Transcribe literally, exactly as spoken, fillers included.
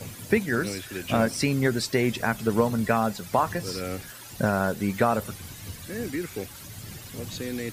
figures uh, seen near the stage after the Roman gods of Bacchus, but, uh, uh, the god of... Yeah, beautiful. Love seeing nature.